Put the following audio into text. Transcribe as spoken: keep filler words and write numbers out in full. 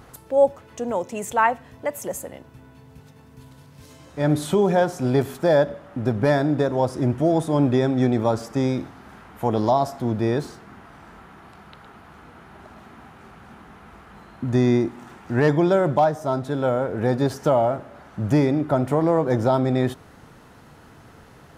spoke to Northeast Live. Let's listen in. M S U has lifted the ban that was imposed on D M University for the last two days. The regular Vice Chancellor, Registrar, Dean, Controller of Examination